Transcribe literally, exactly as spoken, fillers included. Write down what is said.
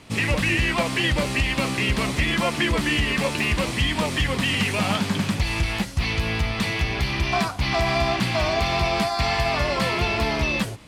Viva, viva, viva, viva, viva, viva, viva, viva, viva, viva, viva, viva. Oh, oh, oh.